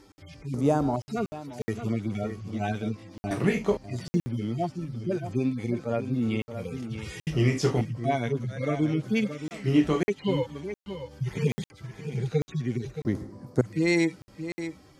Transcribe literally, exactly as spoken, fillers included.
Viviamo e sono di Enrico il nostro del Agricola di Vigneto. Inizio con Vigneto Vecchio qui perché